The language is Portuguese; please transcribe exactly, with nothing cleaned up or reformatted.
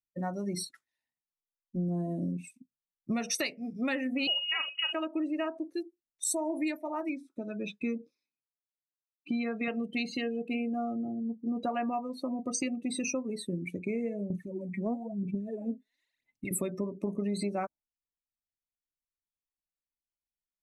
nada disso. Mas, mas gostei, mas vi aquela curiosidade porque só ouvia falar disso, cada vez que, que ia ver notícias aqui no, no, no telemóvel só me apareciam notícias sobre isso, não sei o quê, foi muito bom, não sei, e foi por, por curiosidade.